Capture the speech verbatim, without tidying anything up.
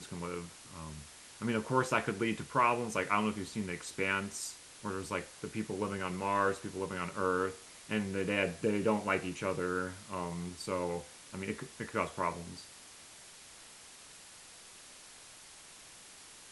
can live. Um, I mean, of course, that could lead to problems. Like, I don't know if you've seen The Expanse, where there's, like, the people living on Mars, people living on Earth, and they, they, they don't like each other. Um, so, I mean, it could, it could cause problems.